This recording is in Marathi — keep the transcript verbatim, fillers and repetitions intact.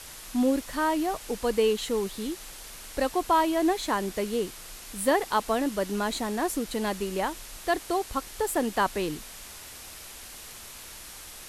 मूर्खाय उपदेशो हि प्रकोपाय न शान्तये जर आपण बदमाशांना सूचना दिल्या तर तो फक्त संतापेल.